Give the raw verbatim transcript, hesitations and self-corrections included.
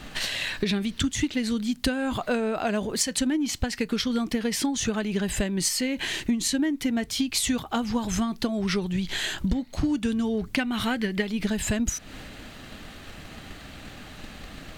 J'invite tout de suite les auditeurs. Euh, alors, cette semaine, il se passe quelque chose d'intéressant sur Aligre F M. C'est une semaine thématique sur avoir vingt ans aujourd'hui. Beaucoup de nos camarades d'Aligre F M